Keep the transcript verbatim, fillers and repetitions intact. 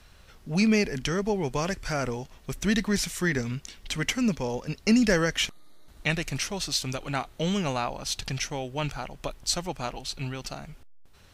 We made a durable robotic paddle with three degrees of freedom to return the ball in any direction, and a control system that would not only allow us to control one paddle, but several paddles in real time.